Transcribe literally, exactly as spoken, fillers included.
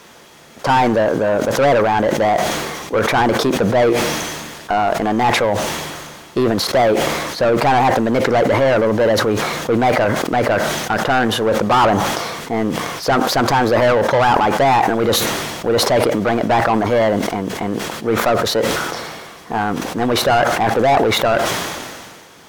tying the, the, the thread around it, that we're trying to keep the bait uh, in a natural, even state. So we kind of have to manipulate the hair a little bit as we, we make our make our, our turns with the bobbin. And some sometimes the hair will pull out like that, and we just we just take it and bring it back on the head and, and, and refocus it. Um, and then we start, after that, we start